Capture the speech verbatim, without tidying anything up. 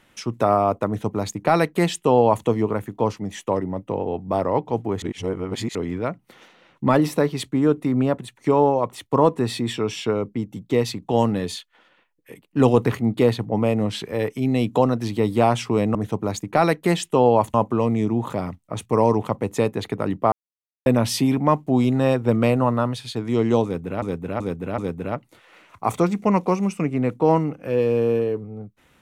σου τα, τα μυθοπλαστικά, αλλά και στο αυτοβιογραφικό σου μυθιστόρημα, το Μπαρόκ, όπου εσύ το είδα. Μάλιστα έχεις πει ότι μία από τις, πιο, από τις πρώτες ίσως ποιητικές εικόνες, λογοτεχνικές επομένως, είναι η εικόνα της γιαγιάς σου ενώ μυθοπλαστικά, αλλά και στο αυτό απλώνει ρούχα, ασπρόρουχα, πετσέτες κτλ. Ένα σύρμα που είναι δεμένο ανάμεσα σε δύο λιόδεντρα. Δέντρα, δέντρα, δέντρα. Αυτός λοιπόν ο κόσμος των γυναικών ε,